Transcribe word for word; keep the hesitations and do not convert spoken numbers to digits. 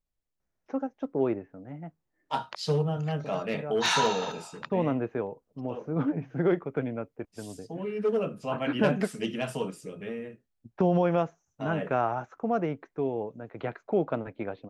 人がちょっと多いですよね。あ、湘南なんかはね、多そうですよね。そうなんですよ。もうすごい、すごいことになってるので。そういうところだとあんまりリラックスできなそうですよね。と思います。なんか、はい、あそこまで行くと、なんか逆効果な気がし